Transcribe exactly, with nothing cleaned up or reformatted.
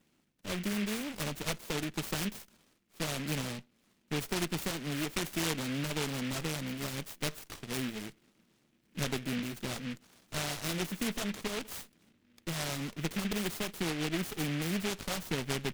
of D and D, and it's up thirty percent from, you know, there's thirty percent in the first year and another and another. I mean, yeah, that's, that's crazy how big D and D's gotten. Uh, and there's a few fun quotes. Um, the company is set to release a major crossover